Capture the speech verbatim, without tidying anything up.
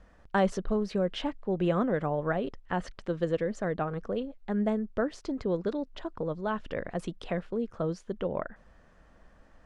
"I suppose your check will be honored all right?" asked the visitor sardonically, and then burst into a little chuckle of laughter as he carefully closed the door.